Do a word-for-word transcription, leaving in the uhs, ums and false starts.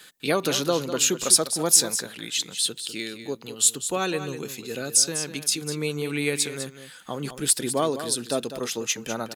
Я вот ожидал небольшую просадку в оценках лично. Все-таки год не выступали, новая федерация объективно менее влиятельная, а у них плюс три балла к результату прошлого чемпионата.